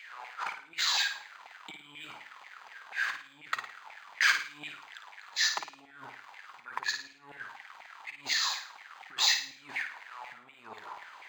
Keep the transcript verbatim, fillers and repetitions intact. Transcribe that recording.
Grease, E, feed, tree, steam, magazine, piece, receive, meal.